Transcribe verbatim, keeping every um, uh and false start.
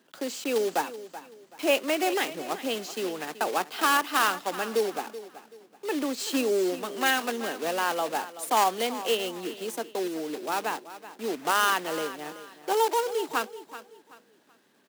คือชิลแบบเพลงไม่ได้หมายถึงว่าเพลงชิลนะแต่ว่าท่าทางเขามันดูแบบมันดูชิลมากๆมันเหมือนเวลาเราแบบซ้อมเล่นเองอยู่ที่สตูหรือว่าแบบอยู่บ้านอะไรเงี้ยแล้วเราก็มีความ